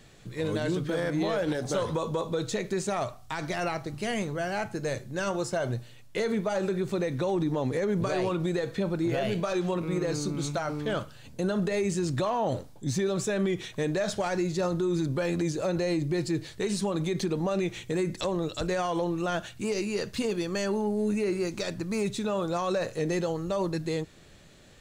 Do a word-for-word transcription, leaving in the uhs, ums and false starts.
International oh, Player more than that so, but but but check this out. I got out the game right after that. Now what's happening? Everybody looking for that Goldie moment. Everybody right. want to be that pimp of the year. Right. Everybody want to be mm-hmm. that superstar pimp. And them days is gone. You see what I'm saying? Me, and that's why these young dudes is banging these underage bitches. They just want to get to the money, and they on the, they all on the line. Yeah, yeah, pimping, man. Ooh, yeah, yeah, got the bitch, you know, and all that. And they don't know that they